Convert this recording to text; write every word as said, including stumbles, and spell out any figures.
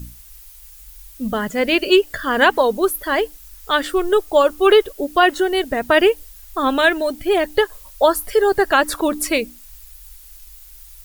বাজারের এই খারাপ অবস্থায় আসন্ন কর্পোরেট উপার্জনের ব্যাপারে আমার মধ্যে একটা অস্থিরতা কাজ করছে।